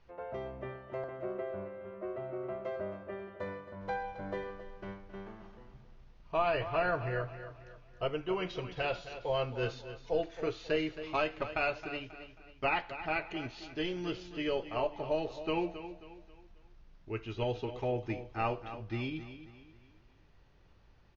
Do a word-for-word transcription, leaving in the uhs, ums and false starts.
Hi, Hiram here. I've been doing some tests on this ultra-safe, high-capacity, backpacking stainless steel alcohol stove, which is also called the Out D.